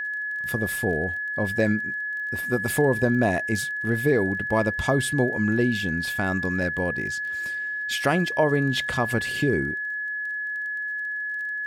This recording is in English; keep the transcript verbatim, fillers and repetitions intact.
for the four of them, that the four of them met, is revealed by the post-mortem lesions found on their bodies. Strange orange-covered hue